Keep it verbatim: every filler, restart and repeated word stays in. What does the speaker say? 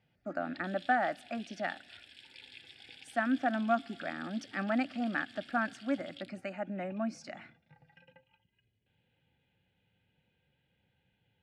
Hold on, and the birds ate it up. Some fell on rocky ground, and when it came up, the plants withered because they had no moisture.